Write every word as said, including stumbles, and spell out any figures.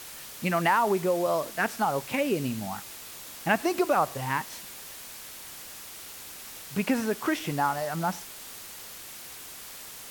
You know, now we go, well, that's not okay anymore. And I think about that because as a Christian now, I'm not